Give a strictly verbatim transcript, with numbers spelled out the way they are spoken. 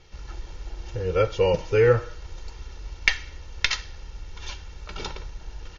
Okay, that's off there.